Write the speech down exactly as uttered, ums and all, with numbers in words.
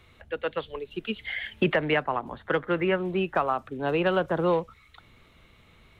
de tots els municipis i també a Palamós. Però podríem dir que la primavera i la tardor